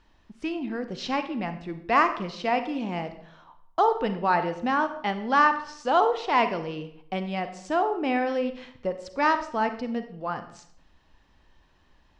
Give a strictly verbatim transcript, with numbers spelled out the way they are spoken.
Seeing her, the Shaggy Man threw back his shaggy head, opened wide his mouth, and laughed so shaggily and yet so merrily that Scraps liked him at once.